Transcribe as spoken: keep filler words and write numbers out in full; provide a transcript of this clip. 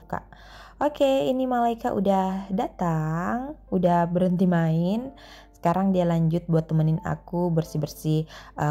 Kak. Oke, ini Malaika udah datang, udah berhenti main. Sekarang dia lanjut buat temenin aku bersih-bersih uh,